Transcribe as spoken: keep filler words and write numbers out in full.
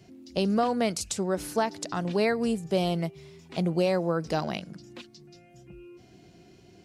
a moment to reflect on where we've been and where we're going.